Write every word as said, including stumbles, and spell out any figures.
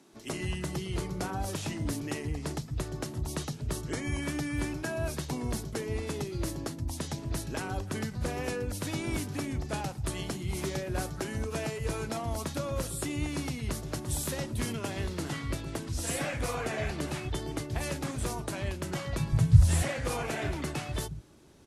Imaginez une poupée, la plus belle fille du parti et la plus rayonnante aussi. C'est une reine, Ségolène, elle nous entraîne, Ségolène.